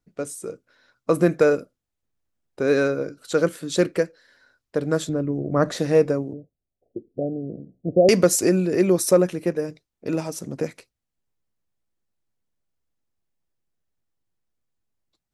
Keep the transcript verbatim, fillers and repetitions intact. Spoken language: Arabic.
بس قصدي انت أنت شغال في شركة انترناشونال ومعاك شهادة و... يعني انت ايه، بس ايه اللي, إيه اللي وصلك لكده يعني؟ ايه اللي حصل؟ ما تحكي.